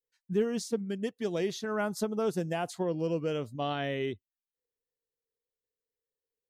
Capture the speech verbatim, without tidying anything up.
there is some manipulation around some of those. And that's where a little bit of my